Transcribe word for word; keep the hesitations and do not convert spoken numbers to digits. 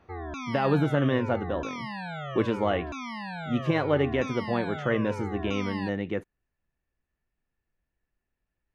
That was the sentiment inside the building, which is like, you can't let it get to the point where Trey misses the game and then it gets